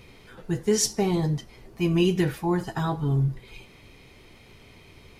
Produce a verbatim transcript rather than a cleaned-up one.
With this band, they made their fourth album,